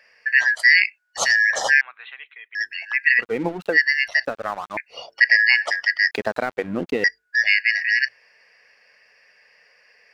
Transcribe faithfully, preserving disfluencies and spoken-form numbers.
Porque a mí me gusta esta trama, ¿no? Que te atrapen, ¿no? Que